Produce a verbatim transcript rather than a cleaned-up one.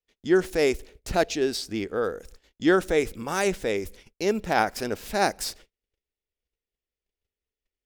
Your faith touches the earth. Your faith, my faith, impacts and affects